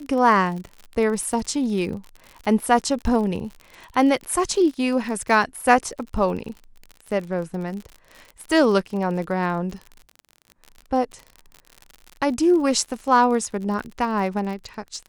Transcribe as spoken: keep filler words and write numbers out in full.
glad there's such a you and such a pony, and that such a you has got such a pony," said Rosamond, still looking on the ground. "But I do wish the flowers would not die when I touch